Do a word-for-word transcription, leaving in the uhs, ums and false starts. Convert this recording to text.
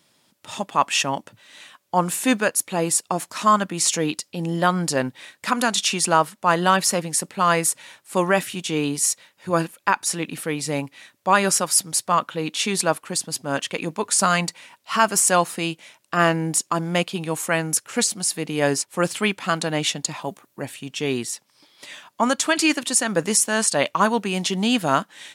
pop-up shop on Fubert's Place off Carnaby Street in London. Come down to choose love, buy life-saving supplies for refugees who are absolutely freezing. Buy yourself some sparkly Choose Love Christmas merch, get your book signed, have a selfie, and I'm making your friends Christmas videos for a three pounds donation to help refugees. On the twentieth of December, this Thursday, I will be in Geneva